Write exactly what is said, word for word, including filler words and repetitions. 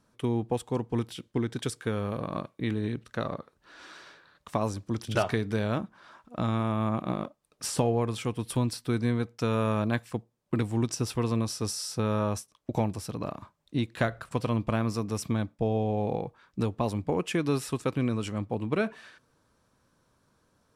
по-скоро полит, политическа или така квази политическа да. идея. А, Solar, защото от Слънцето е един вид а, някаква революция, свързана с а, околната среда. И как, какво трябва да направим, за да сме по... да опазваме повече и да съответно и не да живеем по-добре.